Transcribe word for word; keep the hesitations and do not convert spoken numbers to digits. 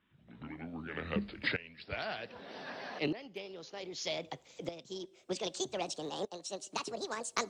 We're going to have to change that. And then Daniel Snyder said that he was going to keep the Redskin name, and since that's what he wants, I'm